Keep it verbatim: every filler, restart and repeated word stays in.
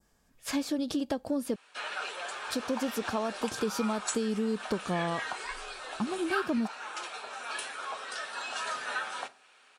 最初に聞いたコンセプトちょっとずつ変わってきてしまっているとかあんまりないかも。